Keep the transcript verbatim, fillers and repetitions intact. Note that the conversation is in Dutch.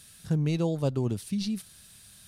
gemiddel waardoor de visie